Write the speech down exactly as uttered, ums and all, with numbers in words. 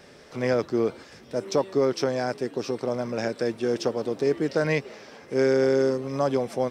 Nélkül, tehát csak kölcsönjátékosokra nem lehet egy csapatot építeni. Nagyon fontos